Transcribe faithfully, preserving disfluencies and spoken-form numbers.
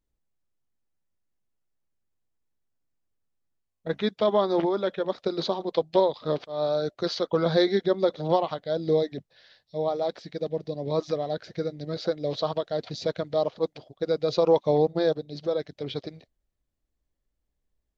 اكيد طبعا، وبقول لك يا بخت اللي صاحبه طباخ، فالقصه كلها هيجي جنبك في فرحك اقل واجب. هو على عكس كده برضه، انا بهزر على عكس كده، ان مثلا لو صاحبك قاعد في السكن بيعرف يطبخ وكده، ده ثروه قوميه بالنسبه لك، انت مش هتندم.